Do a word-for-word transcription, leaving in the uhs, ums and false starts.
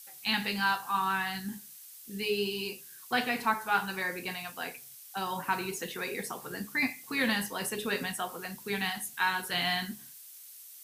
amping up on the, like I talked about in the very beginning of like, oh, how do you situate yourself within queerness? Well, I situate myself within queerness as in